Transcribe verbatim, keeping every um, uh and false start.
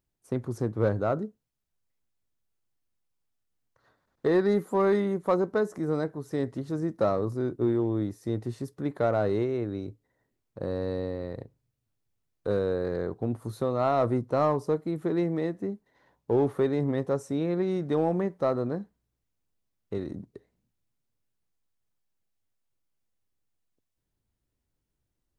cem por cento verdade. Ele foi fazer pesquisa, né, com cientistas e tal. Os, os cientistas explicaram a ele eh, eh, como funcionava e tal. Só que infelizmente, ou felizmente assim, ele deu uma aumentada, né? Ele,